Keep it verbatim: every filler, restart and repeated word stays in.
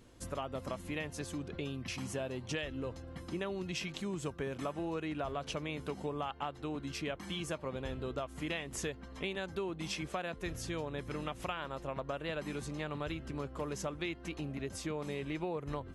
Strada tra Firenze Sud e Incisa Reggello. In A undici chiuso per lavori l'allacciamento con la A dodici a Pisa provenendo da Firenze. E in A dodici fare attenzione per una frana tra la barriera di Rosignano Marittimo e Colle Salvetti in direzione Livorno.